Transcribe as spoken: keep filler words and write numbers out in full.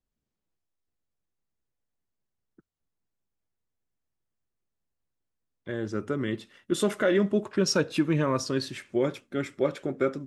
É, exatamente. Eu só ficaria um pouco pensativo em relação a esse esporte, porque é um esporte completo,